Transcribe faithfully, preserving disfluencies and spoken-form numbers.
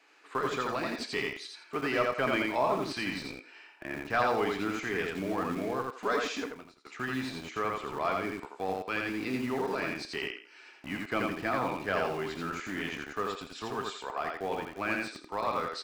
Fresher landscapes for the upcoming autumn season. And Callaway's Nursery has more and more fresh shipments of trees and shrubs arriving for fall planting in your landscape. You've come to count on Callaway's Nursery as your trusted source for high-quality plants and products